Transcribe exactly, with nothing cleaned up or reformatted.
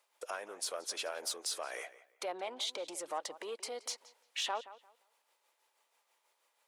einundzwanzig, eins und zwei. Der Mensch, der diese Worte betet, schaut